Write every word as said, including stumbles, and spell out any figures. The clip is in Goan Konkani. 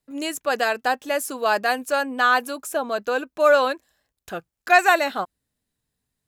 चायनीज पदार्थांतल्या सुवादांचो नाजूक समतोल पळोवन थक्क जालें हांव.